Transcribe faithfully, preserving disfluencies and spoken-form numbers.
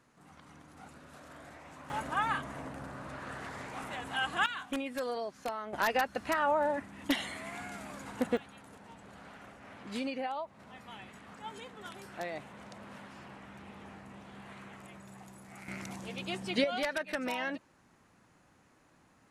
Aha! He says, aha! He needs a little song, I got the power. Do you need help? I might. No, leave him alone. Okay. If he gets too close, do, do you have a command?